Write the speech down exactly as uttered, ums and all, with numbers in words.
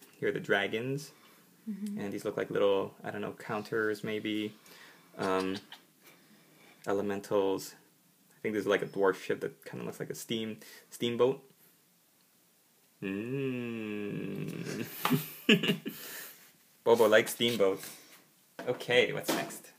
Here are the dragons. Mm-hmm. And these look like little, I don't know, counters maybe. Um, elementals. I think there's like a dwarf ship that kind of looks like a steam steamboat. Mmm. Bobo likes steamboats. Okay, what's next?